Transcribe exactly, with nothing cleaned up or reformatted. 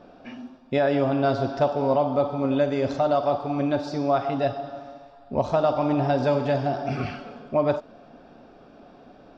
يا أيها الناس اتقوا ربكم الذي خلقكم من نفس واحدة وخلق منها زوجها وبث